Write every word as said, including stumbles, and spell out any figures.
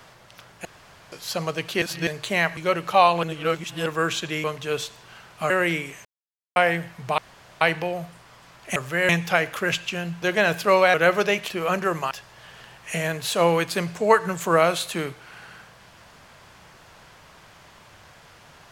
Some of the kids in camp, you go to college, you go to university, I'm just very Bible and are very anti-Christian. They're going to throw out whatever they can to undermine it. And so it's important for us to